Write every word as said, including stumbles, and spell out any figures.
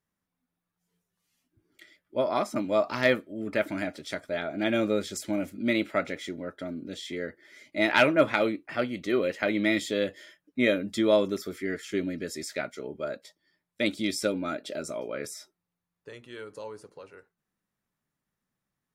Well, awesome. Well, I will definitely have to check that out. And I know that was just one of many projects you worked on this year. And I don't know how, how you do it, how you manage to, you know, do all of this with your extremely busy schedule. But thank you so much, as always. Thank you. It's always a pleasure.